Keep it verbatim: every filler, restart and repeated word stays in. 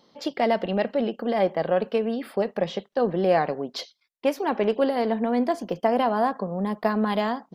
chica, la primera película de terror que vi fue Proyecto Blair Witch, que es una película de los noventas y que está grabada con una cámara